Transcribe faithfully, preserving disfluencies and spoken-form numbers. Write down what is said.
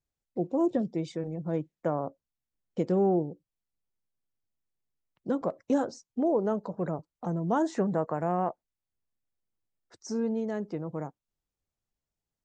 おばあちゃんと一緒に入ったけど、なんか、いや、もうなんかほら、あの、マンションだから、普通になんていうの、ほら、